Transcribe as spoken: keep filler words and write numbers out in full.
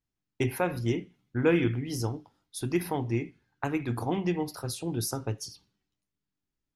Et Favier, l'œil luisant, se défendait avec de grandes démonstrations de sympathie.